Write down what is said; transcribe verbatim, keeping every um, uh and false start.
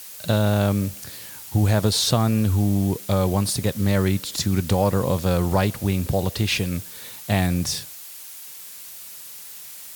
um, who have a son who uh, wants to get married to the daughter of a right-wing politician, and